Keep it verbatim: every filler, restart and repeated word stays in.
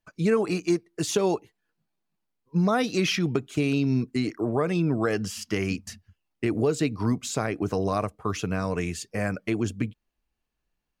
You know, it, it so my issue became it, running Red State. It was a group site with a lot of personalities, and it was beginning